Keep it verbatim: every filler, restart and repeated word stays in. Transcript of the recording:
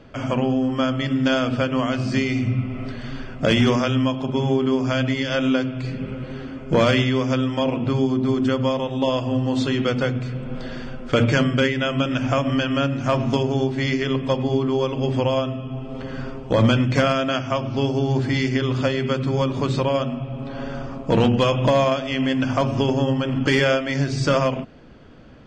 محروم منا فنعزيه. أيها المقبول هنيئا لك، وأيها المردود جبر الله مصيبتك. فكم بين من حظه فيه القبول والغفران، ومن كان حظه فيه الخيبة والخسران. رب قائم حظه من قيامه السهر